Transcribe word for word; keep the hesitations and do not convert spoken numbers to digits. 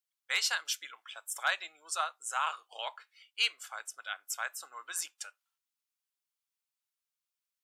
welcher im Spiel um Platz drei den User Sarrock ebenfalls mit einem zwei zu null besiegte.